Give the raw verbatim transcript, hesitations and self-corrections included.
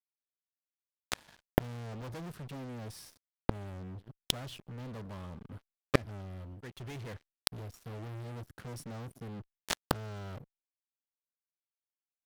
Uh, well, thank you for joining us, um, Josh Mandelbaum. Um, Great to be here. Yes, so we're here with Chris Nelson. Uh,